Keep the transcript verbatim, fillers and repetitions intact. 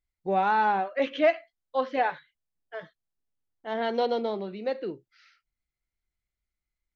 Wow, es que, o sea, ah, ajá, no, no, no, no, dime tú.